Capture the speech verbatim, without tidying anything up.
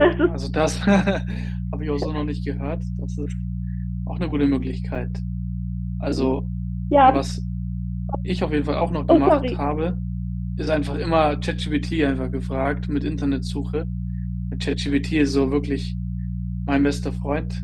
Also das habe ich auch so noch nicht gehört. Das ist auch eine gute Möglichkeit. Also Ja, was ich auf jeden Fall auch noch oh gemacht sorry. habe, ist einfach immer ChatGPT einfach gefragt mit Internetsuche. ChatGPT ist so wirklich mein bester Freund.